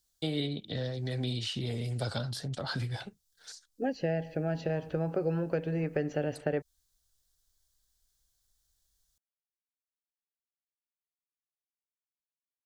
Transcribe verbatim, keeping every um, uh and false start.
e eh, i miei amici e in vacanza in pratica. Ma certo, ma certo, ma poi comunque tu devi pensare a stare